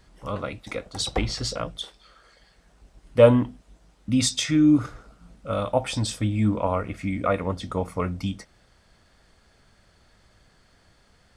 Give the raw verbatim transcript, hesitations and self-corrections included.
I like to get the spaces out. Then these two uh, options for you are if you either want to go for a detail